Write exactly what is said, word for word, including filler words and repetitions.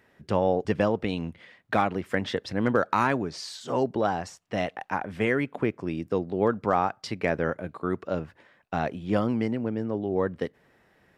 dull, developing godly friendships. And I remember I was so blessed that very quickly the Lord brought together a group of uh, young men and women in the Lord that